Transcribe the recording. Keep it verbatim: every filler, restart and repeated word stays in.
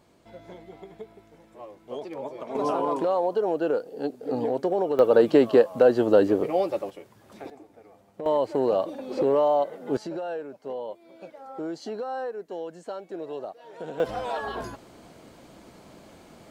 持てる持てる、うん、男の子だからいけいけ、大丈夫大丈夫。ああそうだ、そらウシガエルとウシガエルとおじさんっていうのどうだ。